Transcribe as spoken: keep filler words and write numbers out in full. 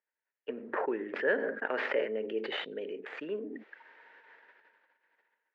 Impulse aus der energetischen Medizin